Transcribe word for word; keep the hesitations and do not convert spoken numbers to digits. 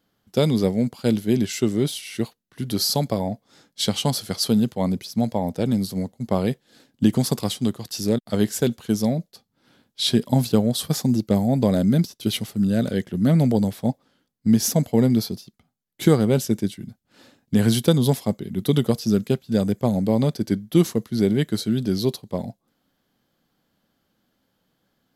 Nous avons prélevé les cheveux sur plus de cent parents, cherchant à se faire soigner pour un épuisement parental, et nous avons comparé les concentrations de cortisol avec celles présentes chez environ soixante-dix parents dans la même situation familiale avec le même nombre d'enfants, mais sans problème de ce type. Que révèle cette étude ? Les résultats nous ont frappés. Le taux de cortisol capillaire des parents en burn-out était deux fois plus élevé que celui des autres parents.